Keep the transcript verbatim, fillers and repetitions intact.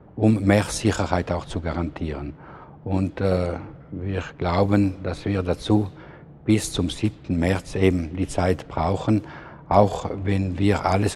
um mehr Sicherheit auch zu garantieren. Und äh, wir glauben, dass wir dazu bis zum siebten März eben die Zeit brauchen, auch wenn wir alles